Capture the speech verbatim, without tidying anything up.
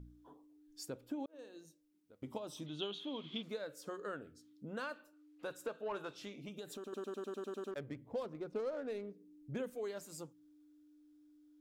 Step two is that because she deserves food, he gets her earnings. Not that step one is that she he gets her, and because he gets her earnings, therefore he has to support.